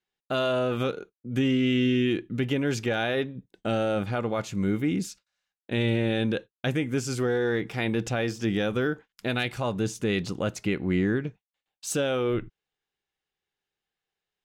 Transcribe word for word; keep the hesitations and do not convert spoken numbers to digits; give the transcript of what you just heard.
of the beginner's guide of how to watch movies. And I think this is where it kind of ties together. And I call this stage, Let's Get Weird. So